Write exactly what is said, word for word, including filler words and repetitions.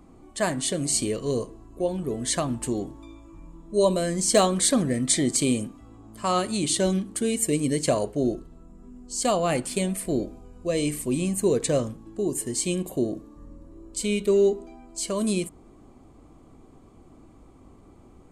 战胜邪恶，光荣上主。我们向圣人致敬，他一生追随你的脚步，孝爱天父，为福音作证，不辞辛苦。基督，求你